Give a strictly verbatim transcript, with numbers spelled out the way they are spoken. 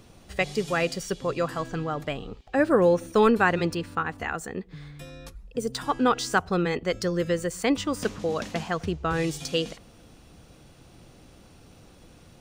effective way to support your health and well-being. Overall, Thorne Vitamin D five thousand is a top-notch supplement that delivers essential support for healthy bones, teeth,